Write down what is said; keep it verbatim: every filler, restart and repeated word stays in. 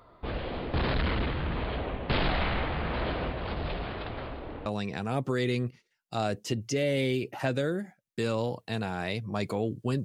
And operating. Uh, today, Heather, Bill, and I, Michael, went